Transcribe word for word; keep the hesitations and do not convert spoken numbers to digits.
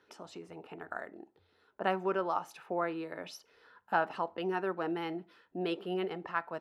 until she's in kindergarten. But I would have lost four years of helping other women, making an impact with